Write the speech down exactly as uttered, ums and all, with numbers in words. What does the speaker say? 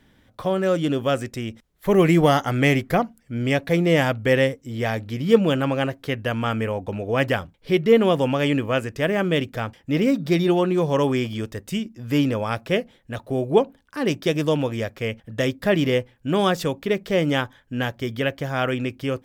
Cornell University bũrũri wa Amerika mĩaka-inĩ ya mbere ya ngiri ĩmwe na magana kenda ma mĩrongo mũgwanja. Hĩndĩ ĩno athomaga University arĩ Amerika nĩrĩaingĩrirwo nĩ ũhoro wĩgiĩ ũteti thĩinĩ wake, na koguo arĩkia gĩthomo gĩake ndaikarire no acokire Kenya na akĩingĩra kĩharo-inĩ kĩa